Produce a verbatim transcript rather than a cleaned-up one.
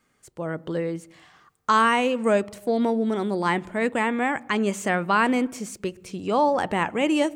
Spora Blues. I roped former Woman on the Line programmer Anya Saravanan to speak to y'all about radio